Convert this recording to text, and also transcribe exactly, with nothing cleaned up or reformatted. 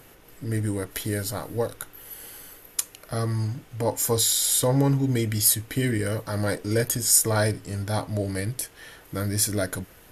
maybe we're peers at work. Um, but for someone who may be superior, I might let it slide in that moment. Then this is like a